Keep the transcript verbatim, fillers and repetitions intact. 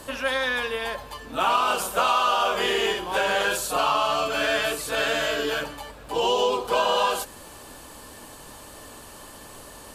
želje, nastavite sa veseljem u kos.